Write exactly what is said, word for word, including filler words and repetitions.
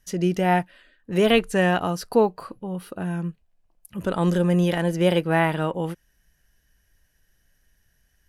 die daar werkten als kok of um, op een andere manier aan het werk waren of